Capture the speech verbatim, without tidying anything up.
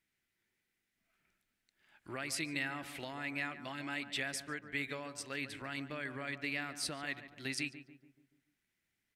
Racing now, flying out, my mate Jasper at big odds, leads Rainbow Road the outside. Lizzie